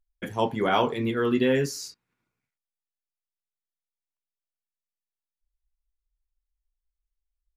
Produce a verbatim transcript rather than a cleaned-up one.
help you out in the early days?